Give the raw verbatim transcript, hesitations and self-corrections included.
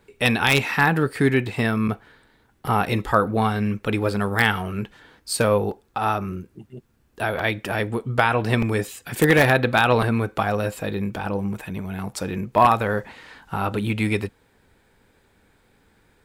And I had recruited him uh, in part one, but he wasn't around. So um, I, I, I battled him with... I figured I had to battle him with Byleth. I didn't battle him with anyone else. I didn't bother. Uh, but you do get the...